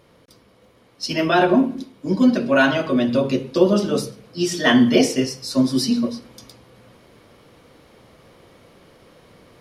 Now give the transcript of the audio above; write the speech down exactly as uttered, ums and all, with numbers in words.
Sin embargo, un contemporáneo comentó que todos los islandeses son sus hijos.